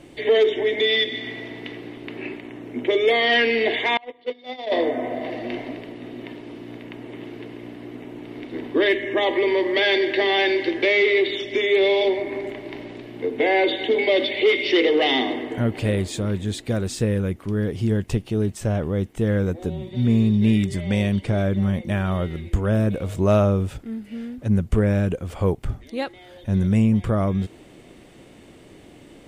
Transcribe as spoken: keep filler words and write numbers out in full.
First, we need to learn how to love. The great problem of mankind today is still that there's too much hatred around. Okay, so I just got to say, like, he articulates that right there, that the main needs of mankind right now are the bread of love mm-hmm. and the bread of hope. Yep. And the main problems